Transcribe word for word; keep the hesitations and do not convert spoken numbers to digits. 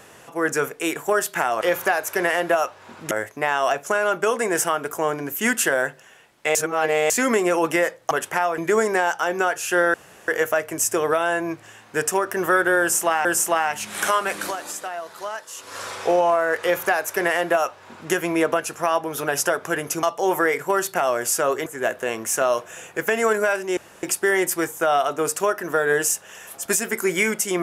upwards of eight horsepower, if that's going to end up. Now, I plan on building this Honda clone in the future, and I'm assuming it will get much power. In doing that, I'm not sure if I can still run the torque converter slash slash Comet clutch style clutch, or if that's going to end up giving me a bunch of problems when I start putting too up over eight horsepower so into that thing. So if anyone who has any experience with uh, those torque converters, specifically you team